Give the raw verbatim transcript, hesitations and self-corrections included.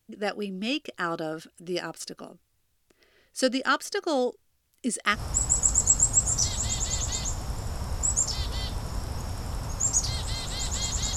that we make out of the obstacle. So the obstacle is act-